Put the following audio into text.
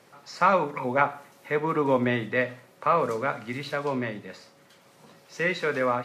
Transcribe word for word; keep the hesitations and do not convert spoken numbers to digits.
サウロがヘブル語名で、パウロがギリシャ語名です。聖書では